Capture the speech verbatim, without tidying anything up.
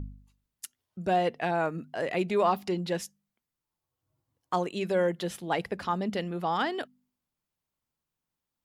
but um, I do often just, I'll either just like the comment and move on,